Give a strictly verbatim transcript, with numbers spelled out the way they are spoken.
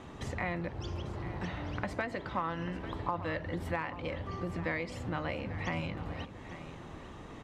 And I suppose a con of it is that it was a very smelly paint.